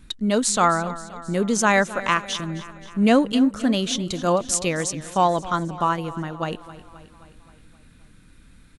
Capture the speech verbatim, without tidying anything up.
No sorrow, no desire for action, no inclination to go upstairs and fall upon the body of my wife.